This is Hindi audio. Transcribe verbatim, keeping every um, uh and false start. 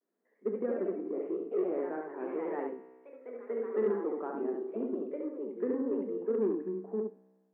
विद्यापति जैसी एक ऐसा छात्र आई फिल्म तो कामयाब थी, फिल्म की फिल्म की गीतों ने भी खूब